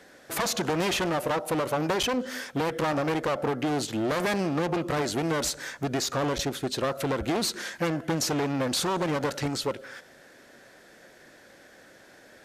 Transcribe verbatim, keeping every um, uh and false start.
First donation of Rockefeller Foundation. Later on, America produced eleven Nobel Prize winners with the scholarships which Rockefeller gives, and penicillin and so many other things were